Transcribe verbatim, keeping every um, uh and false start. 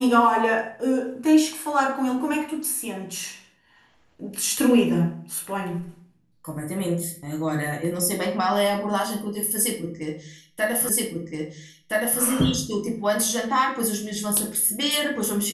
Amiga, olha, eh, tens que falar com ele. Como é que tu te sentes? Destruída, suponho. Completamente. Agora, eu não sei bem qual é a abordagem que eu devo fazer, porque estar a fazer, porque estar a fazer isto, tipo, antes de jantar, depois os miúdos vão se aperceber, depois vamos